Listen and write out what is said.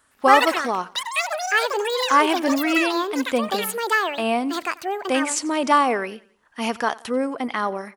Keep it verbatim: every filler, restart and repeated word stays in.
Twelve o'clock. I have been reading, I have been reading and, and thinking. Thanks to my diary. And I have got through an thanks hour. to my diary, I have got through an hour.